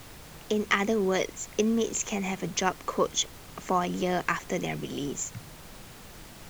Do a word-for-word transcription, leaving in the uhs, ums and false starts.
In other words, inmates can have a job coach for a year after their release.